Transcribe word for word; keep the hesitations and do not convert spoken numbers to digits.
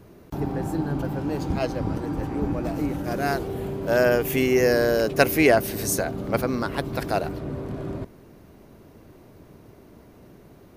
ما زلنا ما فماش حاجه معناتها اليوم ولا اي قرار في ترفيع في السعر، ما فما حتى قرار.